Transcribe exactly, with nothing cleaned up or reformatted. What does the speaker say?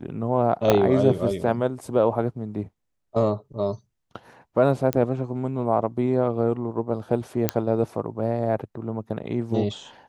لان هو ايوه عايزها في ايوه ايوه. استعمال سباق وحاجات من دي. اه اه. فانا ساعتها يا باشا اخد منه العربيه، اغير له الربع الخلفي، اخليها دفع رباعي، اركب له مكان ايفو، ماشي.